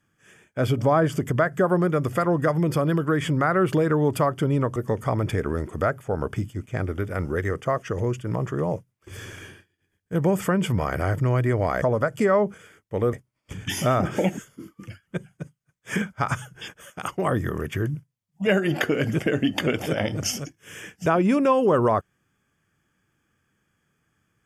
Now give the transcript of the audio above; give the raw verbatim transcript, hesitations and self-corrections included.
Has advised the Quebec government and the federal government on immigration matters. Later, we'll talk to an ecological commentator in Quebec, former P Q candidate and radio talk show host in Montreal. They're both friends of mine. I have no idea why. Colavecchio, politi- uh, how, how are you, Richard? Very good. Very good. Thanks. Now, you know where Rock